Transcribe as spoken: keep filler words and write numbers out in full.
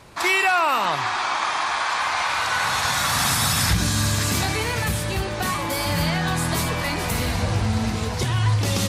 Tira!